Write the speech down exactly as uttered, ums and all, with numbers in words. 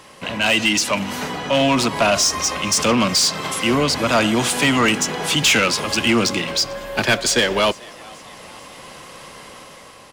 And I Ds from all the past installments of Heroes, what are your favorite features of the Heroes games? I'd have to say, well,